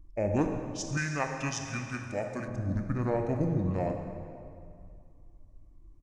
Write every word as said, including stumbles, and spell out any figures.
அவர் screen actors கில்டில் வாக்களிக்கும் உறுப்பினராகவும் உள்ளார்.